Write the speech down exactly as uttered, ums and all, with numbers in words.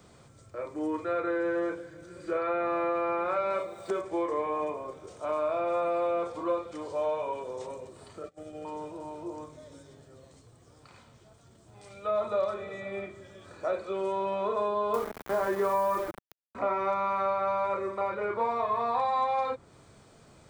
همونر ضبط براد ابرا تو آسمون لالایی خزون نیاد هر ملبان